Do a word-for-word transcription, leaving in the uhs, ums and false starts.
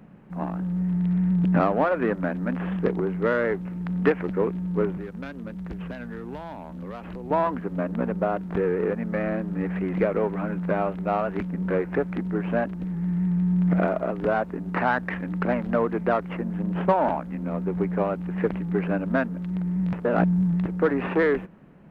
on. Now, one of the amendments that was very difficult was the amendment to Senator Long, Russell Long's amendment about uh, any man, if he's got over one hundred thousand dollars, he can pay fifty percent uh, of that in tax and claim no deductions and so on. You know, that we call it the fifty percent amendment. That I, it's a pretty serious